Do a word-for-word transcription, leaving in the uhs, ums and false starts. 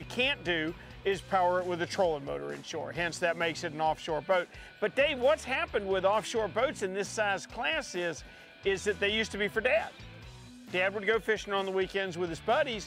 you can't do is power it with a trolling motor inshore, hence that makes it an offshore boat. But Dave, what's happened with offshore boats in this size class is, is that they used to be for Dad. Dad would go fishing on the weekends with his buddies,